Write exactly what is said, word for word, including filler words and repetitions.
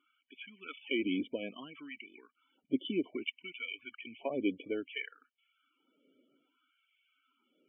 the two left Hades by an ivory door, the key of which Pluto had confided to their care.